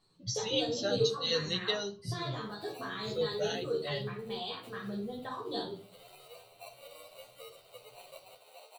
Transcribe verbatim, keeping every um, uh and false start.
Seeing such a little Sai team, lầm và thất bại so là những bright người thầy and mạnh mẽ mà mình nên đón nhận.